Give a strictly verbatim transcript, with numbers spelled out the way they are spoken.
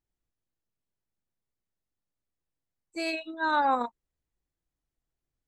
จริงเหรอ